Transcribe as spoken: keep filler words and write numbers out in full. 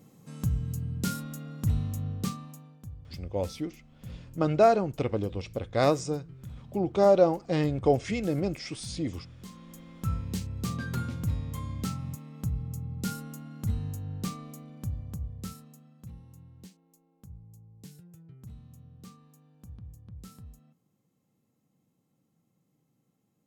Os negócios mandaram trabalhadores para casa, colocaram em confinamentos sucessivos.